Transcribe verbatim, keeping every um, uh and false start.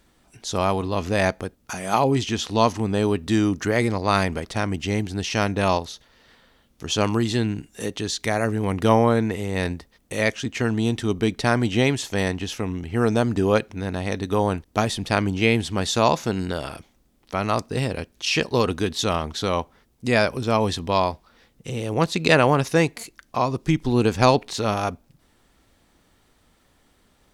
So I would love that, but I always just loved when they would do Dragging the Line by Tommy James and the Shondells. For some reason, it just got everyone going, and it actually turned me into a big Tommy James fan just from hearing them do it. And then I had to go and buy some Tommy James myself, and uh, found out they had a shitload of good songs. So yeah, it was always a ball. And once again, I want to thank all the people that have helped. Uh,